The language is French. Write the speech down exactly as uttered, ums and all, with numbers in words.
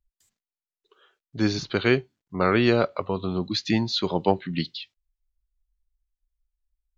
Désespérée, Maria abandonne Augustine sur un banc public.